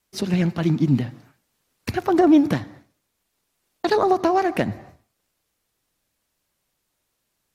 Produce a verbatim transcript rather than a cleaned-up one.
surga yang paling indah. Kenapa nggak minta? Padahal Allah tawarkan.